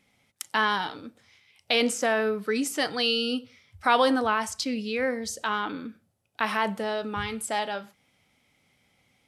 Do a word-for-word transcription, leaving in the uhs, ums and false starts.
Um, and so recently, probably in the last two years, um, I had the mindset of